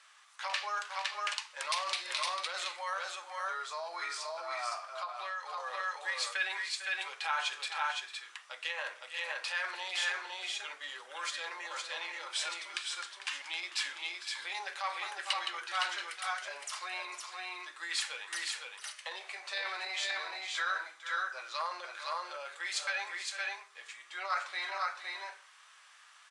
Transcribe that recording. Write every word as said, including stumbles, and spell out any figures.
coupler, coupler, and on the on reservoir, reservoir, there's always always uh, coupler or grease fitting, fitting to attach it, to attach it to. Again, again, contamination, contamination going to be your worst enemy, worst enemy of system. system. You need to need to clean the coupling before you attach it, attach and clean, clean the grease fitting, grease fitting. Any contamination, any dirt, dirt that is on the on the grease fitting, grease fitting. If you do not clean it, not clean it.